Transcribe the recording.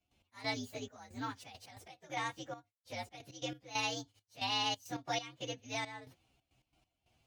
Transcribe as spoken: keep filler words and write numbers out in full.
alla lista di cose, no? Cioè c'è l'aspetto grafico, c'è l'aspetto di gameplay, c'è, ci sono poi anche le, le,